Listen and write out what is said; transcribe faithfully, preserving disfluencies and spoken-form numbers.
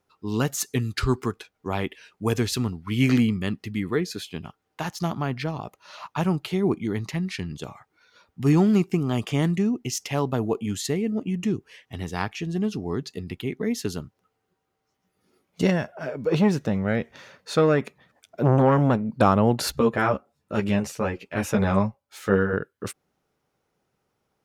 let's interpret, right, whether someone really meant to be racist or not. That's not my job. I don't care what your intentions are. The only thing I can do is tell by what you say and what you do, and his actions and his words indicate racism. Yeah, uh, but here's the thing, right? So, like, Norm Macdonald spoke out against, like, S N L for